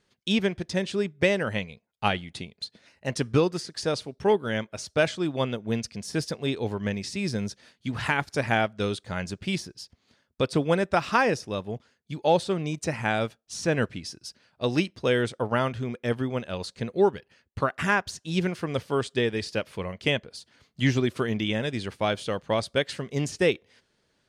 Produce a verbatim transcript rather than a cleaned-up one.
even potentially banner-hanging I U teams. And to build a successful program, especially one that wins consistently over many seasons, you have to have those kinds of pieces. But to win at the highest level, you also need to have centerpieces, elite players around whom everyone else can orbit, perhaps even from the first day they step foot on campus. Usually for Indiana, these are five-star prospects from in-state.